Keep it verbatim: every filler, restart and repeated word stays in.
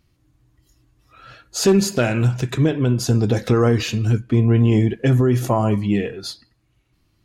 Since then, the commitments in the Declaration have been renewed every five years.